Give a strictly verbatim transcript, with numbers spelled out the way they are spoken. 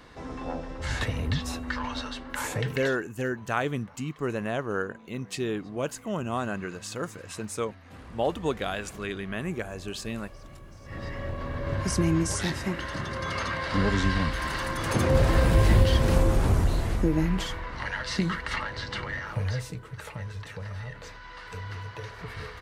Fate. They're they're diving deeper than ever into what's going on under the surface, and so multiple guys lately, many guys are saying like, his name is Sefik. And what does he want? Revenge. When our secret finds its way out. When our secret finds its way out, then we're the death of you.